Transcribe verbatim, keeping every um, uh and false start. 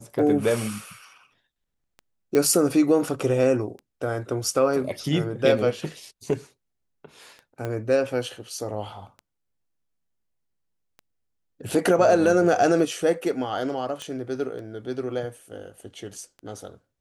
كانت هتتضايق اوف. من- يا اسطى انا في جوان فاكرها له، انت انت مستوعب؟ انا اكيد متضايق يعني. فشخ. انا متضايق فشخ بصراحه. الفكره بقى اللي انا ما انا مش فاكر، مع انا ما اعرفش ان بيدرو ان بيدرو لعب في في تشيلسي مثلا.